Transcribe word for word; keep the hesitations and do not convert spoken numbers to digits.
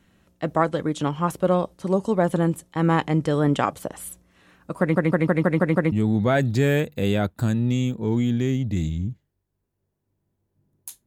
At Bartlett Regional Hospital to local residents Emma and Dylan Jobsis. According, according, according, according, according, Yorùbá jẹ́ ẹ̀yà kan ní orílẹ̀-èdè yìí.